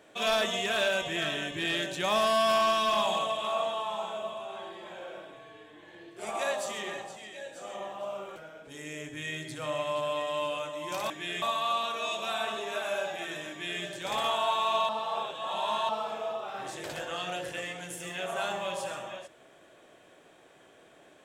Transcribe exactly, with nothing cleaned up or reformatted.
غیبی جان دیگه چی؟ بی بی جان یا بی رو غیبی بی جان میشه کنار خیمه سینه زن باشم